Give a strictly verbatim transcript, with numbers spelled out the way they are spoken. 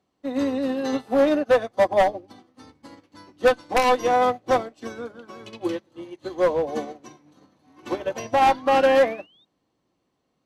is when it left my home, just for young puncher with need to roam. Will it be my money